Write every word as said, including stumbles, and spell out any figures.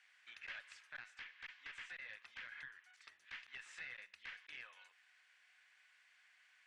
It gets faster. You said you're hurt. You said you're ill.